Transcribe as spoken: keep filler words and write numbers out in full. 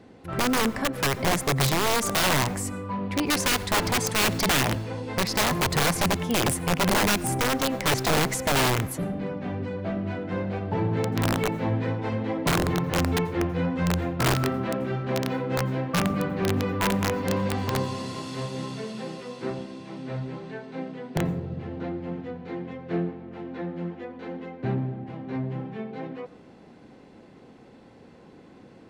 Premium comfort as luxurious R X. Treat yourself to a test drive today. Your staff will toss you the keys and give you an outstanding customer experience.